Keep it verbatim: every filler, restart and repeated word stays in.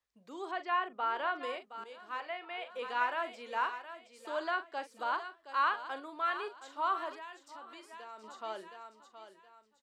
दू हजार बारह मे मेघालय में एगारह जिला, सोलह कस्बा आ अनुमानित छह हजार छब्बीस गाम छल।